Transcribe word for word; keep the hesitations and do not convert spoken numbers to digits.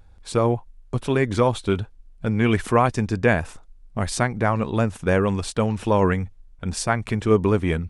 So, utterly exhausted, and nearly frightened to death, I sank down at length there on the stone flooring, and sank into oblivion.